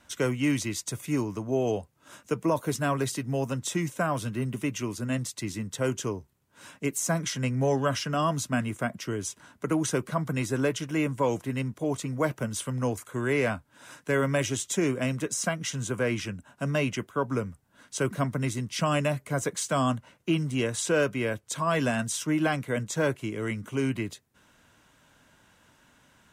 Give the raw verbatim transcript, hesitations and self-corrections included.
Moscow uses to fuel the war. The bloc has now listed more than two thousand individuals and entities in total. It's sanctioning more Russian arms manufacturers, but also companies allegedly involved in importing weapons from North Korea. There are measures too aimed at sanctions evasion, a major problem. So companies in China, Kazakhstan, India, Serbia, Thailand, Sri Lanka and Turkey are included.